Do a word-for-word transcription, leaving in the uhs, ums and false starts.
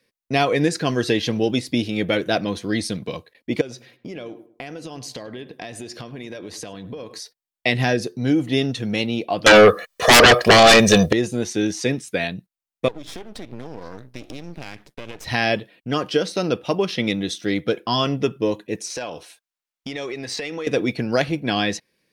Now, in this conversation, we'll be speaking about that most recent book because, you know, Amazon started as this company that was selling books and has moved into many other product lines and businesses since then. But we shouldn't ignore the impact that it's had not just on the publishing industry, but on the book itself. You know, in the same way that we can recognize